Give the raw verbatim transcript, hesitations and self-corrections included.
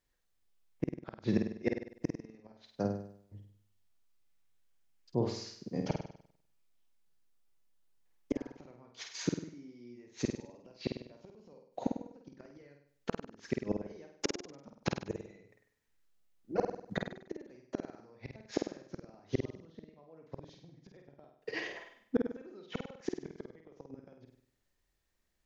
ていう感じでやってました。そうっすね。たいや、ただまあ、きついですよ。私、それこそ、高校の時外野やったんですけど、外野やったことなかったんで、なんか、外野ってなんか言ったら、あの、下手くそなやつが暇つぶしに守るポジションみたいな、なんかそれこそ小学生の時とか結構そんな感じ